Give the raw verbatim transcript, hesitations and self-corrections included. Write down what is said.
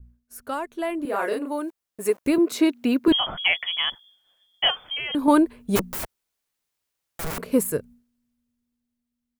سکاٹ لینڈ یارڈن ووٚن زِ تِم چھِ ٹیپُک ہُنٛد حصہٕ۔